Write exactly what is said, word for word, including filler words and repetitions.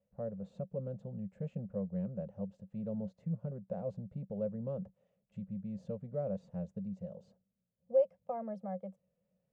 part of a supplemental nutrition program that helps to feed almost two hundred thousand people every month. G P B's Sophie Gratis has the details. Wick Farmers Markets